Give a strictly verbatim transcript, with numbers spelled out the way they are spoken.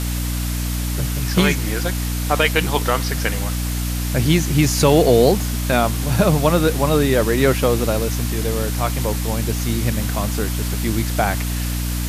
So like music? I thought I couldn't hold drumsticks anymore. Uh, he's he's so old. Um, one of the one of the uh, radio shows that I listened to, they were talking about going to see him in concert just a few weeks back,